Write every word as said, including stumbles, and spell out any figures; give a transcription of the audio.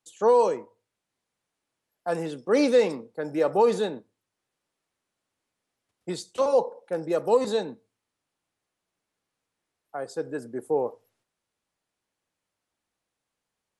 destroy. And his breathing can be a poison. His talk can be a poison. I said this before.